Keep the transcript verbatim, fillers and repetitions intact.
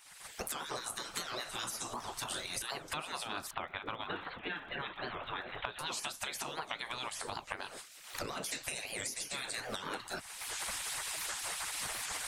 Тоже называется Target Burgundy? То есть у нас триста волны, как и в Беларуси, например.